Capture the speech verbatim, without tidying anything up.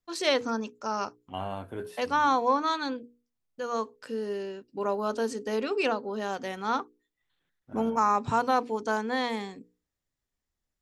도시에 가니까 아, 그렇지. 내가 원하는 내가 그 뭐라고 해야 되지? 내륙이라고 해야 되나? 아, 뭔가 바다보다는